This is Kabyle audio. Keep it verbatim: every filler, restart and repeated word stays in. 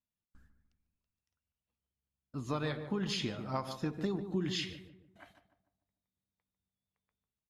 Ẓriɣ kulci, ɣef tiṭ-iw kulci.